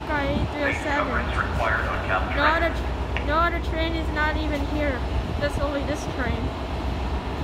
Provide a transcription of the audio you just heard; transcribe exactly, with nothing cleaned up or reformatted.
eight three seven. No other, no other train is not even here. That's only this train.